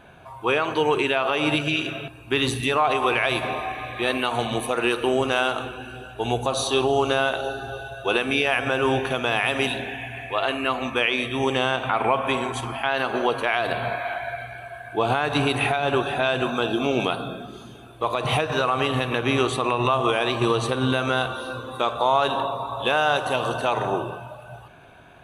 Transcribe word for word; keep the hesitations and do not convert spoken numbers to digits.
وينظر إلى غيره بالازدراء والعيب بأنهم مفرطون ومقصرون ولم يعملوا كما عمل، وأنهم بعيدون عن ربهم سبحانه وتعالى. وهذه الحال حال مذمومة، وقد حذر منها النبي صلى الله عليه وسلم فقال: لا تغتروا.